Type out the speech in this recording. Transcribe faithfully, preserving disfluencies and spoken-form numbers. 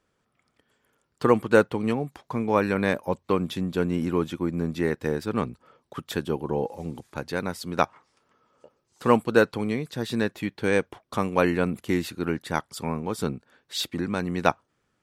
트럼프 대통령은 북한과 관련해 어떤 진전이 이루어지고 있는지에 대해서는 구체적으로 언급하지 않았습니다. 트럼프 대통령이 자신의 트위터에 북한 관련 게시글을 작성한 것은 십 일 만입니다.